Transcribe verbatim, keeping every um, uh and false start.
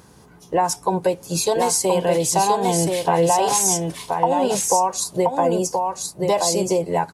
Las competiciones Las se realizaron en el Palais Omnisports de París, Bercy de la